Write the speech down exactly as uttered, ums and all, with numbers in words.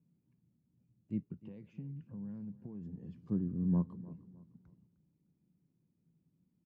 The protection around the poison is pretty remarkable.